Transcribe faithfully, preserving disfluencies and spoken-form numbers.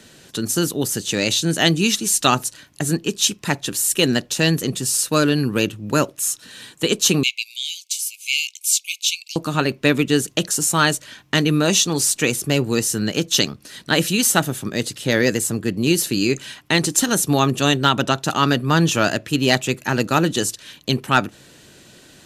or situations, and usually starts as an itchy patch of skin that turns into swollen red welts. The itching may be mild to severe and scratching. Alcoholic beverages, exercise, and emotional stress may worsen the itching. Now, if you suffer from urticaria, there's some good news for you. And to tell us more, I'm joined now by Doctor Ahmed Manjra, a pediatric allergologist in private